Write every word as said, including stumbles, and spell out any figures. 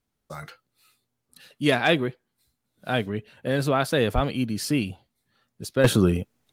signed. Yeah, I agree. I agree. And that's why I say if I'm an E D C, especially,